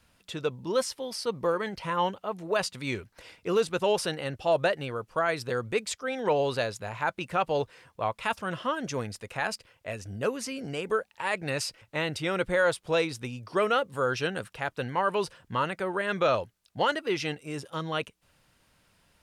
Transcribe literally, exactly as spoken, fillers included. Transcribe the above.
to the blissful suburban town of Westview. Elizabeth Olsen and Paul Bettany reprise their big screen roles as the happy couple, while Catherine Hahn joins the cast as nosy neighbor Agnes, and Teyonah Parris plays the grown-up version of Captain Marvel's Monica Rambeau. WandaVision is unlike